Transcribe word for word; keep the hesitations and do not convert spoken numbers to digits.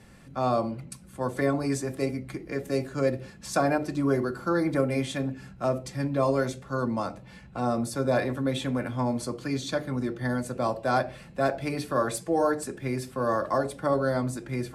um, for families if they could, if they could sign up to do a recurring donation of ten dollars per month. Um, so that information went home. So please check in with your parents about that. That pays for our sports, it pays for our arts programs, it pays for